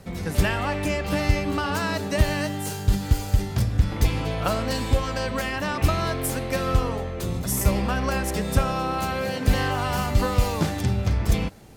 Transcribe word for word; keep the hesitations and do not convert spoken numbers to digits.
Cause now I can't pay my debts. Unemployment ran out months ago. I sold my last guitar.